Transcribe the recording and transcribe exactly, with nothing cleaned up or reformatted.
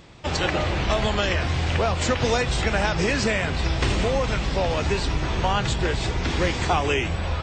Of a man. Well, Triple H is going to have his hands more than full of this monstrous great Khali.